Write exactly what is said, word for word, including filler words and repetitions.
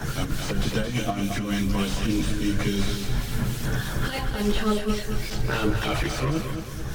Um, so today I'm joined by student speakers. Hi, I'm Charlie. And Patrick Sullivan.